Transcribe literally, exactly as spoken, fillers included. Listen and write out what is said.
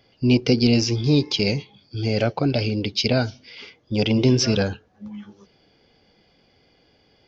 nitegereza inkike mperako ndahindukira nyura indi nzira